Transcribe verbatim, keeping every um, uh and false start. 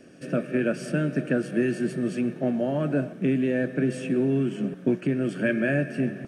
Sexta-feira Santa, que às vezes nos incomoda, ele é precioso porque nos remete